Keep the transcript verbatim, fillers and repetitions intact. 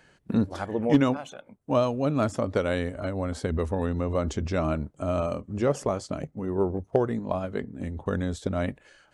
mm. we'll have a little more you know, compassion. Well, one last thought that I, I want to say before we move on to John. Uh, just last night, we were reporting live in, in Queer News Tonight